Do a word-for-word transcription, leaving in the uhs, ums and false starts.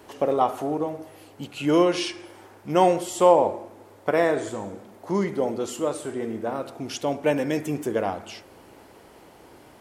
para lá foram e que hoje não só prezam, cuidam da sua serenidade, como estão plenamente integrados.